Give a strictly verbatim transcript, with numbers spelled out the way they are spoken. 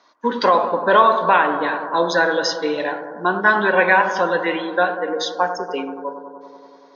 Purtroppo però sbaglia a usare la sfera, mandando il ragazzo alla deriva dello spazio-tempo.